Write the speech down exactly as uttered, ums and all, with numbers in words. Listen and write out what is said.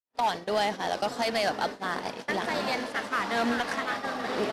ก่อนด้วยค่ะแล้วก็ค่อยไปแบบอัพพลายตั้งใจเรียนสาขาเดิมคณะเดิม